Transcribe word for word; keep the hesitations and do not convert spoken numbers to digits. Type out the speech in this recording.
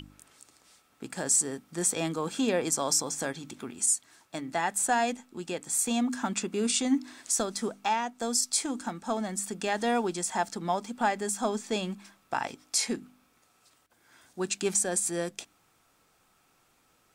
because uh, this angle here is also thirty degrees. And that side, we get the same contribution. So to add those two components together, we just have to multiply this whole thing by two, which gives us a